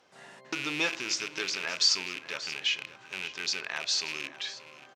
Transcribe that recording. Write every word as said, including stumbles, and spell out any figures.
The myth is that there's an absolute definition and that there's an absolute